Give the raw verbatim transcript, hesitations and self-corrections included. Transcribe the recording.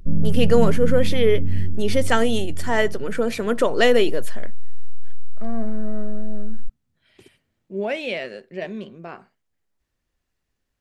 你可以跟我说说是你是想以猜怎么说什么种类的一个词儿？嗯，我也人名吧。